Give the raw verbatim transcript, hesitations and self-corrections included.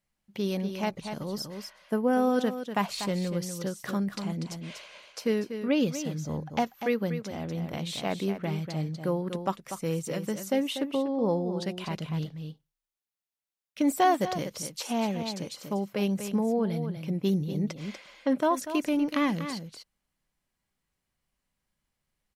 European capitals, the world of fashion was still content to reassemble every winter in their shabby red and gold boxes of the sociable old academy. Conservatives cherished it for being small and convenient, and thus keeping out